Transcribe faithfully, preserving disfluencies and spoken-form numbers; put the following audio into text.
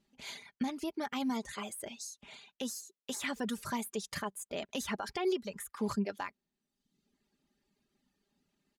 Man wird nur einmal dreißig. Ich, ich hoffe, du freust dich trotzdem. Ich habe auch deinen Lieblingskuchen gebacken.